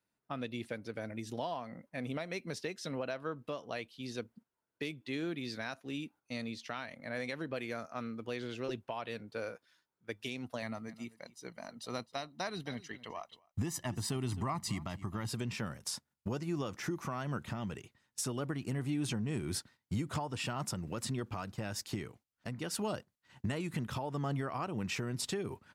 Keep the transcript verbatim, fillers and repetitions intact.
on the defensive end, and he's long, and he might make mistakes and whatever, but like he's a big dude, he's an athlete, and he's trying. And I think everybody on, on the Blazers really bought into the game plan on the defensive end. So that, that, that has been a treat to watch. This episode is brought to you by Progressive Insurance. Whether you love true crime or comedy, celebrity interviews or news, you call the shots on what's in your podcast queue. And guess what? Now you can call them on your auto insurance too